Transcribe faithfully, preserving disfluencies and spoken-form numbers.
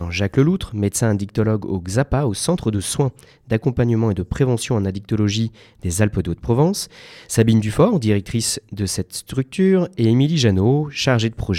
Jacques Leloutre, médecin addictologue au X A P A, au Centre de soins, d'accompagnement et de prévention en addictologie des Alpes de Haute-Provence, Sabine Dufort, directrice de cette structure, et Émilie Janot, chargée de projet